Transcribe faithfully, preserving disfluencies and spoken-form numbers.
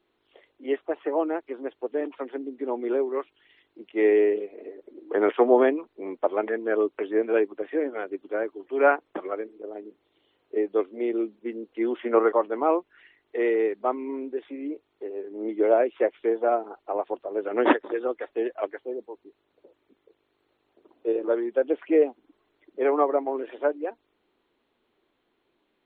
i esta segona, que és més potent, són cent vint-i-nou mil euros, i que en el seu moment, parlant amb el president de la Diputació i amb la diputada de Cultura, parlarem de l'any eh, dos mil vint-i-u, si no recorde mal, eh, vam decidir eh, millorar aquest accés a, a la fortalesa, no aquest accés al castell, al castell de Polpí. Eh, la veritat és que era una obra molt necessària,